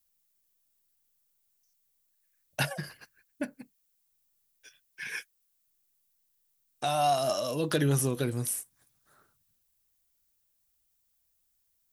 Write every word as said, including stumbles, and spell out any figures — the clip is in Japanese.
ああ、わかります、わかります。